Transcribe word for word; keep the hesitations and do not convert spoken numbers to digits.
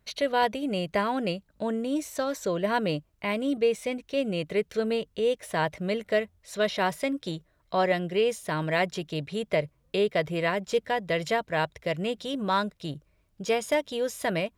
राष्ट्रवादी नेताओं ने उन्नीस सौ सोलह में एनी बेसेंट के नेतृत्व में एक साथ मिलकर स्वशासन की और अंग्रेज साम्राज्य के भीतर एक अधिराज्य का दर्जा प्राप्त करने की मांग की, जैसा कि उस समय